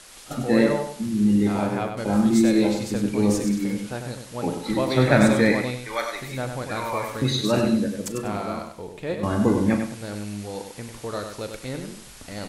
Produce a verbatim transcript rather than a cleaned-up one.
oil. Uh, however, you set H D seven twenty-six frames per second, one twelve eighty by seven twenty, fifty-nine point nine four frames per second. Uh, okay, and then we'll import our clip in, and